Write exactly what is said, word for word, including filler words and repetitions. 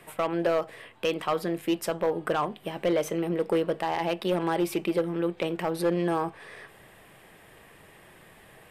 From the ten thousand feats above ground. यहाँ पे lesson में हम लोग को ये बताया है कि हमारी सिटी जब हम लोग टेन थाउजेंड